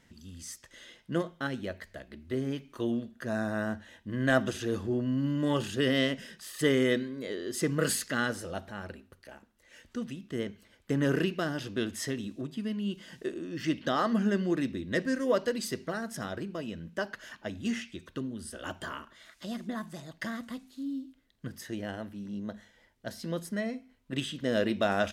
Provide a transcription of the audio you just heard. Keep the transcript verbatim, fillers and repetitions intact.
jíst. No a jak tak jde, kouká, na břehu moře se, se mrská zlatá rybka. To víte, ten rybář byl celý udivený, že támhle mu ryby neberou a tady se plácá ryba jen tak a ještě k tomu zlatá. A jak byla velká, tatí? No co já vím, asi moc ne, když jí ten rybář